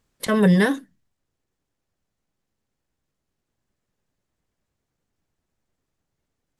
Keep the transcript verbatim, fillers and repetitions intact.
cho mình á.